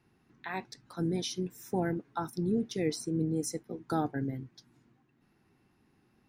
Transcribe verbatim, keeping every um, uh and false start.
Act Commission form of New Jersey municipal government.